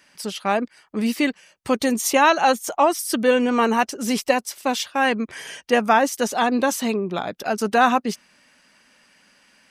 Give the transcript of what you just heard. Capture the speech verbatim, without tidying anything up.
zu schreiben und wie viel Potenzial als Auszubildende man hat, sich da zu verschreiben, der weiß, dass einem das hängen bleibt. Also da habe ich